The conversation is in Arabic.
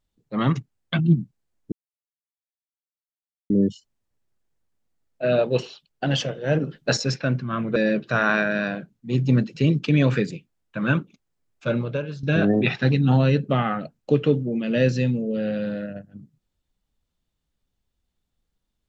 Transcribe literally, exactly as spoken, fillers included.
تمام. ماشي. آه بص، انا شغال اسيستنت مع مدرس بتاع بيدي مادتين كيمياء وفيزياء. تمام. فالمدرس ده تمام. بيحتاج ان هو يطبع كتب وملازم و...